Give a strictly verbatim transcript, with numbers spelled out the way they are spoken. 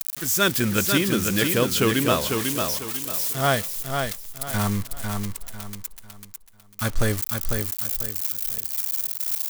Presenting the team is Nick Elchody-Mello. All right, all right, um, um, um, um, I play, I play, I play, I play.